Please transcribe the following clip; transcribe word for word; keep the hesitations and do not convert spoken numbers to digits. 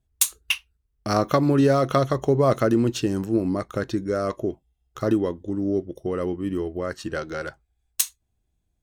Akamuli ak'akakobe akalimu kyenvu mu makkati gaako kali waggulu w'obukoola bubiri obwa kiragala.